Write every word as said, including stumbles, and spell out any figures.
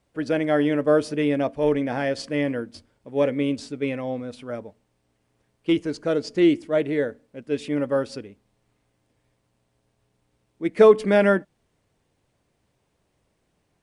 presenting our university and upholding the highest standards of what it means to be an Ole Miss Rebel. Keith has cut his teeth right here at this university. We coach, mentored,